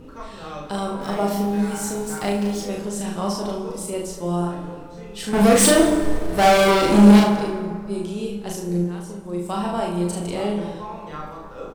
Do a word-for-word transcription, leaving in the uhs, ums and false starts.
Ähm, aber für mich sonst eigentlich meine größte Herausforderung bis jetzt war Schulwechsel, weil ich habe im B G, also im Gymnasium, wo ich vorher war, in J Z L,